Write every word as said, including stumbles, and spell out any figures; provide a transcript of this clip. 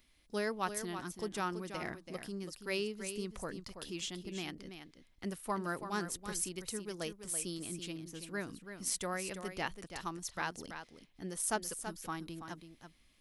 Blair Watson and Uncle John were there, looking as grave as the important occasion demanded, and the former at once proceeded to relate the scene in James's room, his story of the death of Thomas Bradley, and the subsequent finding of